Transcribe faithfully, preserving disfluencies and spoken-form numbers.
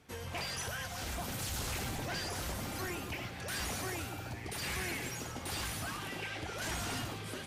Free! Free! Free!